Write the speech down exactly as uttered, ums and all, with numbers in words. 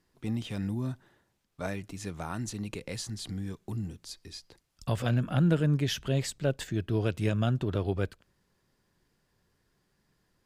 bin ich ja nur, weil diese wahnsinnige Essensmühe unnütz ist. Auf einem anderen Gesprächsblatt für Dora Diamant oder Robert